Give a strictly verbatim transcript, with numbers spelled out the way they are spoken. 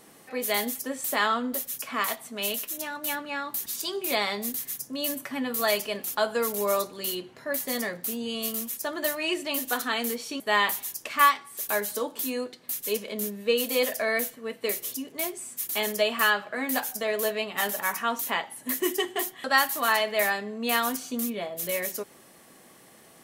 represents the sound cats make. Meow, meow, meow. Xingren means kind of like an otherworldly person or being. Some of the reasonings behind the Xing that cats are so cute. They've invaded Earth with their cuteness, and they have earned their living as our house pets. So that's why they're a Miao Xingren. They're sort of